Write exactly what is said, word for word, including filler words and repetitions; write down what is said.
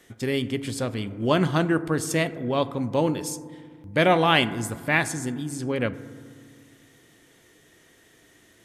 today and get yourself a one hundred percent welcome bonus. BetOnline is the fastest and easiest way to